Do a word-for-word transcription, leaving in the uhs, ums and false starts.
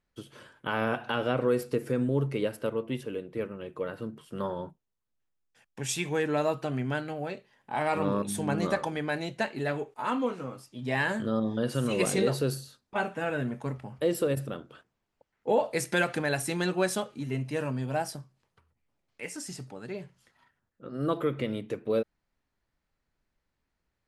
Pues a- agarro este fémur que ya está roto y se lo entierro en el corazón. Pues no. Pues sí, güey, lo adapto a mi mano, güey. No, Agarro su manita con no, mi manita y le hago, ¡vámonos! Y ya no, eso no sigue vale. Eso siendo es, parte ahora de mi cuerpo. eso es trampa. O espero a que me lastime el hueso y le entierro mi brazo. Eso sí se podría. No creo que ni te pueda.